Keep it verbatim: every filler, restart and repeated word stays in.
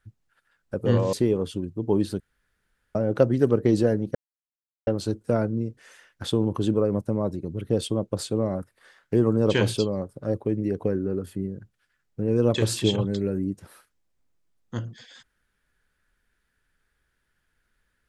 Eh, però Mm. sì, ero subito. Dopo ho visto, ho capito perché i geni che hanno sette anni e sono così bravi in matematica, perché sono appassionati. E io non ero Certo, appassionato, e quindi è quello alla fine. Bisogna avere la certo, passione certo. nella vita. Eh.